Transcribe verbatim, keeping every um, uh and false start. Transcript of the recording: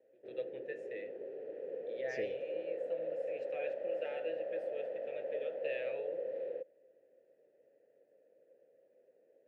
tudo acontecer. E aí Sim. são assim, histórias cruzadas de pessoas que estão naquele hotel